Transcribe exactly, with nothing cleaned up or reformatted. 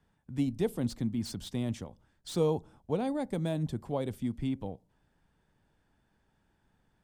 the difference can be substantial. So what I recommend to quite a few people